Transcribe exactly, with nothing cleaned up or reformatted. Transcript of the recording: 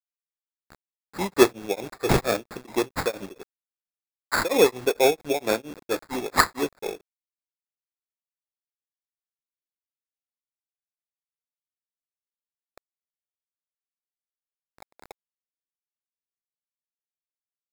Ethan once began to begin standing, showing the old woman that he was fearful.